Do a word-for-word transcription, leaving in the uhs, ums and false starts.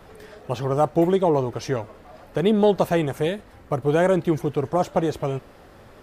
la seguretat pública o l'educació. Tenim molta feina a fer per poder garantir un futur pròsper i esperançador.